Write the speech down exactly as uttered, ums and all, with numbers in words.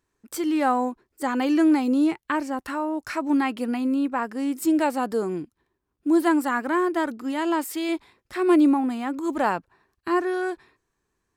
थिलिआव जानाय लोंनायनि आरजाथाव खाबु नागिरनायनि बागै जिंगा जादों। मोजां जाग्रा आदार गैयालासे खामानि मावनाया गोब्राब आरो